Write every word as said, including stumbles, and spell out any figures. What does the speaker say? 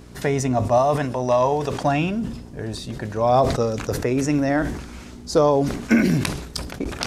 phasing above and below the plane. There's, you could draw out the, the phasing there. So